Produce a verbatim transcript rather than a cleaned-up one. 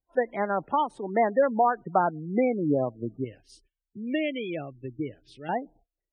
and an apostle, man, they're marked by many of the gifts. Many of the gifts, right?